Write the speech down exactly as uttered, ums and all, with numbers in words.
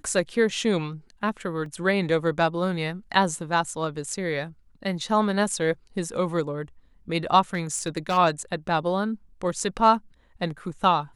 Sakhir-Shum afterwards reigned over Babylonia as the vassal of Assyria, and Shalmaneser, his overlord, made offerings to the gods at Babylon, Borsippa, and Cuthah.